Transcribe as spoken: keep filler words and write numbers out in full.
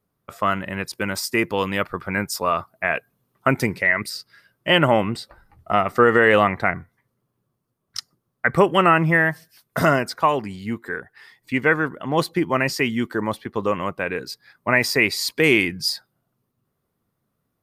fun, and it's been a staple in the Upper Peninsula at hunting camps and homes uh, for a very long time. I put one on here. It's called euchre. If you've ever, most people, when I say euchre, most people don't know what that is. When I say spades,